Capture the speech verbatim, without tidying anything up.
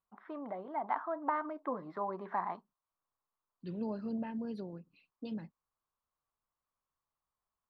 Phim đấy là đã hơn ba mươi tuổi rồi thì phải. Đúng rồi, hơn ba mươi rồi. Nhưng mà